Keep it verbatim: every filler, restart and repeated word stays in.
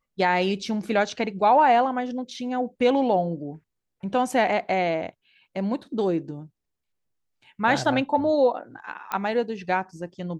E aí tinha um filhote que era igual a ela, mas não tinha o pelo longo. Então, assim, é, é, é muito doido. Mas também, Caraca. como a a maioria dos gatos aqui no